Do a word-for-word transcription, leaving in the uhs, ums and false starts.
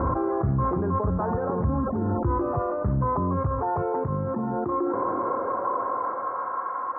en el portal de los dulces.